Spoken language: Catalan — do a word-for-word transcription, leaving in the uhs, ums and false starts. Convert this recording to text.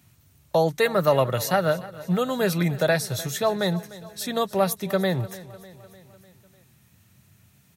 El tema de l'abraçada no només li interessa socialment, sinó plàsticament.